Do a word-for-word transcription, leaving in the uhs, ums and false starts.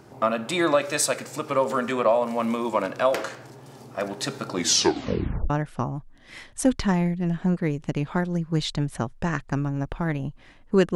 On a deer like this, I could flip it over and do it all in one move. On an elk, I will typically circle. Waterfall, so tired and hungry that he hardly wished himself back among the party, who had